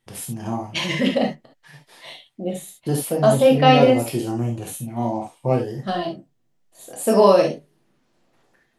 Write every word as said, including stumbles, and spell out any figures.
ですね。はい。です。実際あ、正の日になるわけ解です。じゃないんですね。あ、はい。はい。すすごい。